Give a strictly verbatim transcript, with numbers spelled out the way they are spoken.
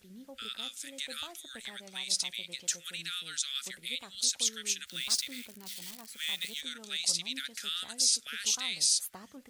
primi obligațiile de bază pe care le are față de cetățenii săi, potrivit articolului Impactul internațional asupra drepturilor economice, sociale și culturale. Statul